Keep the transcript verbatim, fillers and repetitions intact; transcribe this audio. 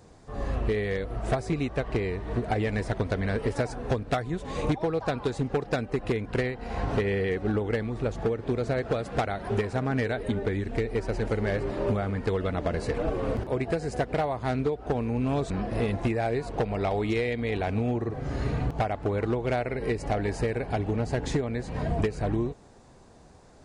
Eh, facilita que hayan esa contaminación, esos contagios, y por lo tanto es importante que entre eh, logremos las coberturas adecuadas para de esa manera impedir que esas enfermedades nuevamente vuelvan a aparecer. Ahorita se está trabajando con unas entidades como la O I M, la N U R, para poder lograr establecer algunas acciones de salud.